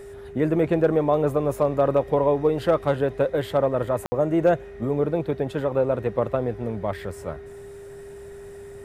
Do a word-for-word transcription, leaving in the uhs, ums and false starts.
Елді мекендер мен маңызды нысандарды қорғау бойынша қажетті іс-шаралар жасалған дейді өңірдің төтенше жағдайлар департаментінің басшысы.